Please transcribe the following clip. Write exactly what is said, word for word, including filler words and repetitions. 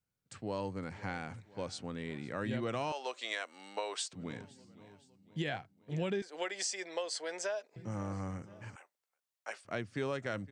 twelve and a half plus one eighty. Are yep. you at all looking at most wins? Yeah. What is what do you see the most wins at? Uh, I I feel like I'm